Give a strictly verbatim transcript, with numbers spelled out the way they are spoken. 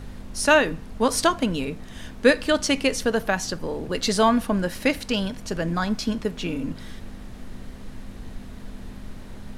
So, what's stopping you? Book your tickets for the festival, which is on from the fifteenth to the nineteenth of June.